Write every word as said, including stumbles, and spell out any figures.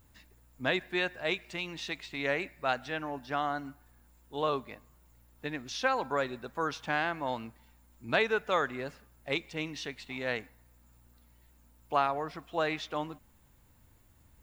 May fifth, eighteen sixty-eight, by General John Logan. Then it was celebrated the first time on May the thirtieth, eighteen sixty-eight. Flowers are placed on the